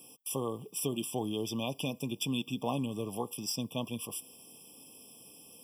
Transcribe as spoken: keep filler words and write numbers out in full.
for thirty-four years. I mean, I can't think of too many people I know that have worked for the same company for